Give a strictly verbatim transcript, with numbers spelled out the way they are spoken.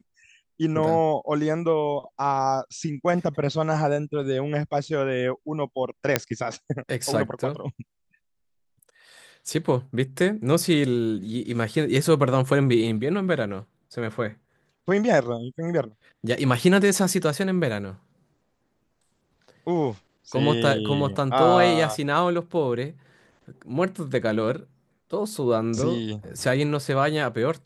y Total. no oliendo a cincuenta personas adentro de un espacio de uno por tres quizás, o uno por Exacto. cuatro. Sí, pues, ¿viste? No, si imagina, y eso, perdón, ¿fue en vi- invierno o en verano? Se me fue. Fue invierno, fue invierno. Ya, imagínate esa situación en verano. Uf, ¿Cómo está, cómo sí, están todos ahí ah, hacinados los pobres, muertos de calor, todos sudando? sí. Si alguien no se baña, peor